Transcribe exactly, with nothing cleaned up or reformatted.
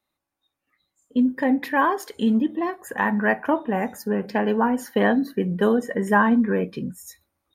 In contrast, Indiplex and Retroplex will televise films with those assigned ratings.